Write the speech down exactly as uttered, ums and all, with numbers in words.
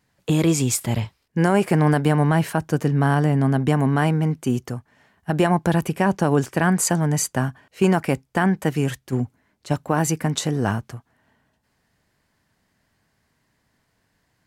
e resistere. Noi che non abbiamo mai fatto del male, non abbiamo mai mentito, abbiamo praticato a oltranza l'onestà, fino a che tanta virtù ci ha quasi cancellato.